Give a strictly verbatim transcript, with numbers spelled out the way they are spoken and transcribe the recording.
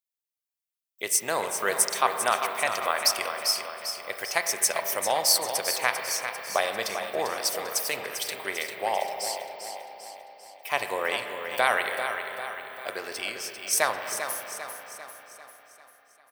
It's known for its top-notch pantomime skills. It protects itself from all sorts of attacks by emitting auras from its fingers to create walls. Category: Barrier. Abilities: Soundproof.